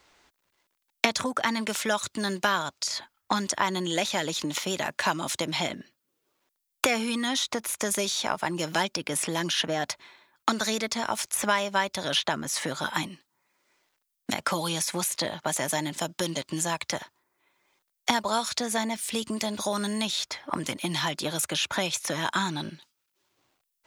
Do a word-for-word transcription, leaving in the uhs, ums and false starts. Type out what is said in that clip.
Er trug einen geflochtenen Bart und einen lächerlichen Federkamm auf dem Helm. Der Hühne stützte sich auf ein gewaltiges Langschwert und redete auf zwei weitere Stammesführer ein. Mercurius wusste, was er seinen Verbündeten sagte. Er brauchte seine fliegenden Drohnen nicht, um den Inhalt ihres Gesprächs zu erahnen.